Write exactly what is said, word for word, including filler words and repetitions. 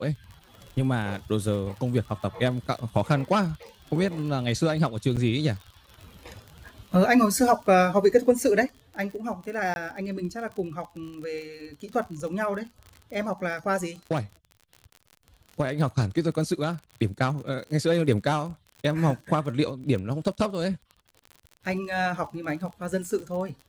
ấy. Nhưng mà đồ giờ công việc học tập em khó khăn quá. Không biết là ngày xưa anh học ở trường gì ấy nhỉ? Ờ, anh hồi xưa học uh, học viện kỹ thuật quân sự đấy. Anh cũng học, thế là anh em mình chắc là cùng học về kỹ thuật giống nhau đấy. Em học là khoa gì? Uầy, Uầy anh học hẳn kỹ thuật quân sự á? Điểm cao. Ờ, ngày xưa anh điểm cao. Em học khoa vật liệu điểm nó không thấp thấp thôi ấy. Anh uh, học nhưng mà anh học khoa dân sự thôi.